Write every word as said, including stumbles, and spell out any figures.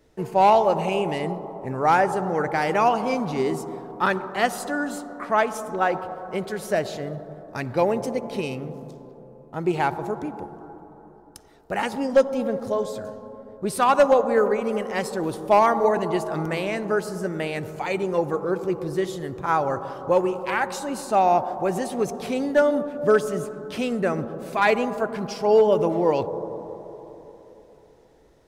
and fall of Haman and rise of Mordecai, it all hinges on Esther's Christ-like intercession on going to the king on behalf of her people. But as we looked even closer, we saw that what we were reading in Esther was far more than just a man versus a man fighting over earthly position and power. What we actually saw was this was kingdom versus kingdom fighting for control of the world.